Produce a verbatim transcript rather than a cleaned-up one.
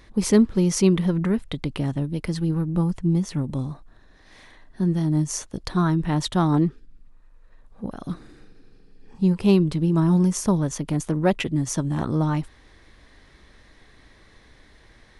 We simply seemed to have drifted together because we were both miserable. And then as the time passed on, well, you came to be my only solace against the wretchedness of that life.